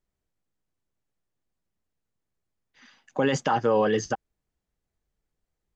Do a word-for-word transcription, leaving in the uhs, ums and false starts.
Qual è stato l'esame?